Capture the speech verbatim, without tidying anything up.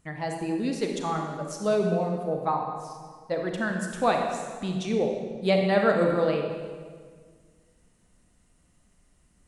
It has the elusive charm of a slow, mournful valse that returns twice, bejeweled, yet never overlaid.